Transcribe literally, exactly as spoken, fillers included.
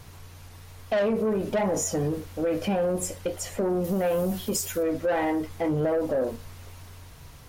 Avery Dennison retains its full name, history, brand, and logo.